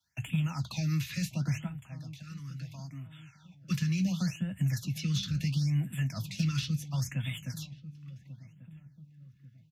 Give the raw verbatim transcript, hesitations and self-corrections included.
Klimaabkommen fester Bestandteil der Planungen geworden. Unternehmerische Investitionsstrategien sind auf Klimaschutz ausgerichtet.